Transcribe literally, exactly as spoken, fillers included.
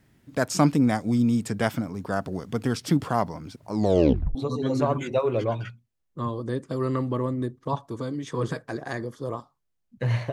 That's something that we need to definitely grapple with. But there's two problems. مسلسل صعب دولة لوحده. اه وديت لو نمبر واحد براحته، فاهم؟ مش هقول لك على حاجة بصراحة.